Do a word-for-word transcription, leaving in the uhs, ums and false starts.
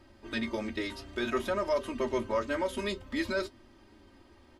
կոմիտեից։ Պետրոսյանը վաթսուն տոկոս բաժնեմաս ունի, բիզնես